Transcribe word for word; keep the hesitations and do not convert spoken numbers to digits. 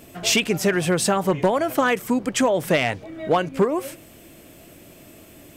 She considers herself a bona fide Food Patrol fan. Want proof?